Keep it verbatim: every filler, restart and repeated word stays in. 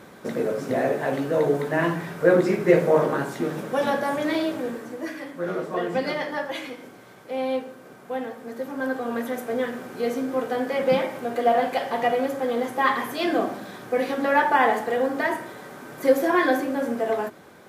Pero sí ha, ha habido una, podemos decir, deformación. Bueno, también hay... Bueno, los jóvenes... Bueno, eh, bueno, me estoy formando como maestra de español y es importante ver lo que la Real Academia Española está haciendo. Por ejemplo, ahora para las preguntas se usaban los signos de interrogación.